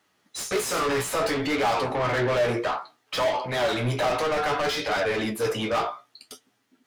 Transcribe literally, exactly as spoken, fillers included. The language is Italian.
Spesso non è stato impiegato con regolarità, ciò ne ha limitato la capacità realizzativa.